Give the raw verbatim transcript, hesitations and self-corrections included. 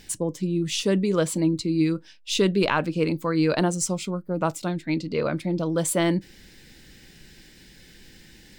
to you, should be listening to you, should be advocating for you. And as a social worker, that's what I'm trained to do. I'm trained to listen.